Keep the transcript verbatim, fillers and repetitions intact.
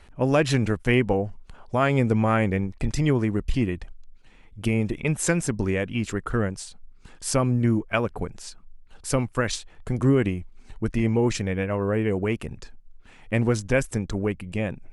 A legend or fable, lying in the mind and continually repeated, gained insensibly at each recurrence some new eloquence, some fresh congruity with the emotion it had already awakened, and was destined to wake again.